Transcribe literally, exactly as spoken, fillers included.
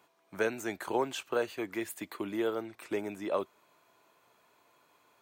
Wenn Synchronsprecher gestikulieren, klingen sie automatisch.